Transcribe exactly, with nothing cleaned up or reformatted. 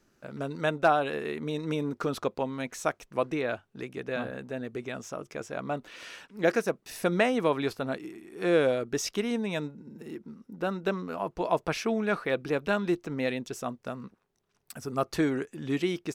Men, men där, min, min kunskap om exakt vad det ligger, det, mm. den är begränsad kan jag säga. Men jag kan säga, för mig var väl just den här ö-beskrivningen, den, den, av, av personliga skäl blev den lite mer intressant än alltså naturlyrik